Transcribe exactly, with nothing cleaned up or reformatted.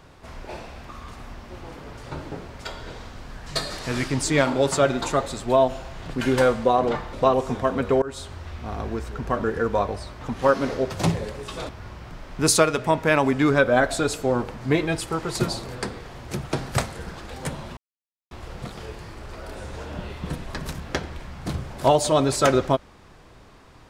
As you can see on both sides of the trucks as well, we do have bottle bottle compartment doors uh, with compartment air bottles. Compartment open. This side of the pump panel, we do have access for maintenance purposes. Also on this side of the pump,